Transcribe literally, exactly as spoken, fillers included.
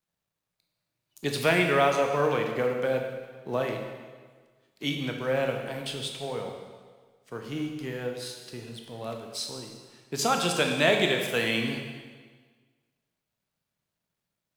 It's vain to rise up early, to go to bed late, eating the bread of anxious toil, for he gives to his beloved sleep. It's not just a negative thing.